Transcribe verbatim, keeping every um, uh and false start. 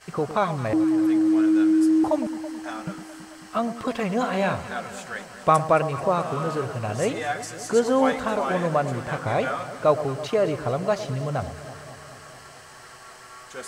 이거 파함네. आं फोथायनो हाया बाम्पारनि खहाखौ नोजोर होनानै गोजौथार अनुमाननि थाखाय गावखौ थियारि खालामगासिनोमोन आं।